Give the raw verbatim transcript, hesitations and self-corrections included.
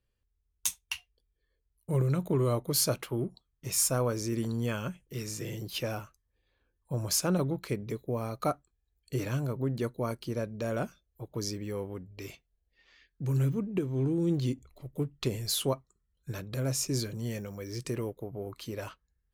Olunaku lwakusatu essaawa ziri nnya ez'enkya. Omusana gukedde kwaka era nga gujja kwakira ddala okuzibya obudde. Buno budde bulungi kukutta enswa naddala sizoni eno mwe zitera okubuukira.